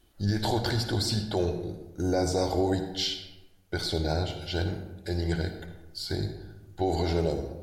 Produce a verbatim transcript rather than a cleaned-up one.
Il est trop triste aussi ton Lazarowitch personnage, Gen N Y C, pauvre jeune homme.